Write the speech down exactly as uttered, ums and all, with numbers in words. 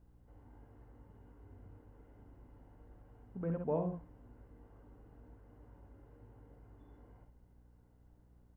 Bên nó bó